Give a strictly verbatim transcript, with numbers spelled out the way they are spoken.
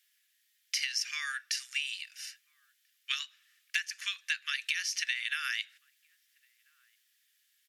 'Tis hard to leave. Well, that's a quote that my guest today and I